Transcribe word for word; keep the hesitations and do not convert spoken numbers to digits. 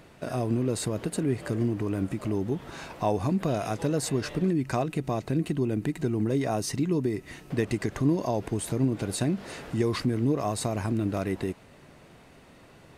او نولس سوه اته څلوېښت کلونو د اولمپیک لوبو او هم په اتلس سوه شپږ نوي کال کې په اتن کې د اولمپیک د لومړۍ عصري لوبې د ټیکټونو او پوسټرونو ترڅنګ یو شمېر نور آثار هم نندارې ته